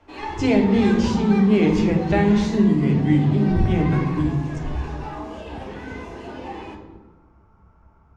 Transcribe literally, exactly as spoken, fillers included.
建立企业前瞻视野与应变能力。